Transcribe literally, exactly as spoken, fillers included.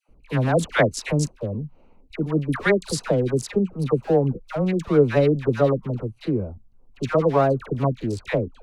In an abstract sense, then, it would be correct to say that symptoms are formed only to evade development of fear, which otherwise could not be escaped.